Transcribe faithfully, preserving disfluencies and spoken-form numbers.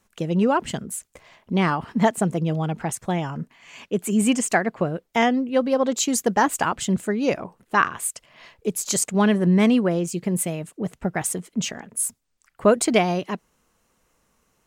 giving you options. Now, that's something you'll want to press play on. It's easy to start a quote, and you'll be able to choose the best option for you fast. It's just one of the many ways you can save with Progressive Insurance. Quote today at